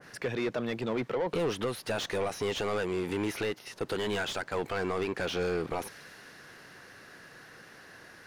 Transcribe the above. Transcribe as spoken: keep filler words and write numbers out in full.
hry je tam nejaký nový prvok? Je už dosť ťažké vlastne niečo nové vymyslieť. Toto nie je až taká úplne novinka, že vlastne